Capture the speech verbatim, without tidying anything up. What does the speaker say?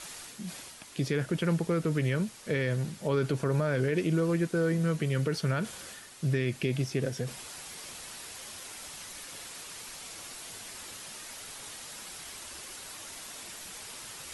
quisiera escuchar un poco de tu opinión eh, o de tu forma de ver, y luego yo te doy mi opinión personal de qué quisiera hacer.